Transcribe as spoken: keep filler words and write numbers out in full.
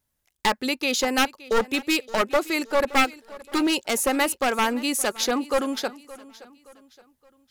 ऍप्लिकेशनाक OTP autofill करपाक तुमी SMS परवानगी सक्षम करूंक शकतात.